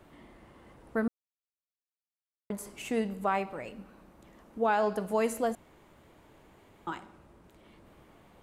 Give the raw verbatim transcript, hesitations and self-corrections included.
Remember, words should vibrate, while the voiceless